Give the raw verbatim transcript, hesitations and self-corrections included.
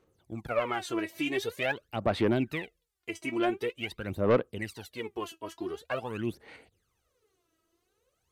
Un programa sobre cine social apasionante, estimulante y esperanzador en estos tiempos oscuros. Algo de luz